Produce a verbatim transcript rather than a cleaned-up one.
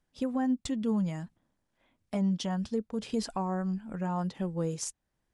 He went to Dunya and gently put his arm around her waist.